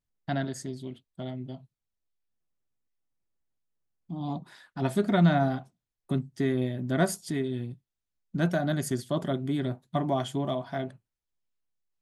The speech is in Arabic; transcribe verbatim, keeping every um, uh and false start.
اناليسيز والكلام ده. اه، على فكرة انا كنت درست داتا اناليسيز فترة كبيرة، اربع شهور او حاجة.